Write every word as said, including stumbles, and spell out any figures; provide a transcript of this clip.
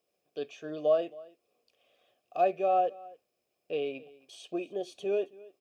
the True Light. I got a sweetness to it